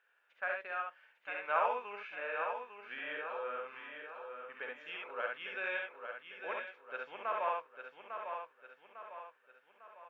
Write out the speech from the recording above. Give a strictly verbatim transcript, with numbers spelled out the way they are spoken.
genauso schnell wie, äh, wie, äh, wie Benzin oder Diesel oder Diesel und das wunderbar, das wunderbar, das wunderbar, das wunderbar.